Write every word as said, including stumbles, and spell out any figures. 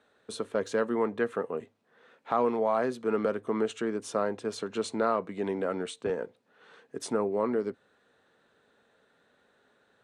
This affects everyone differently. How and why has been a medical mystery that scientists are just now beginning to understand. It's no wonder that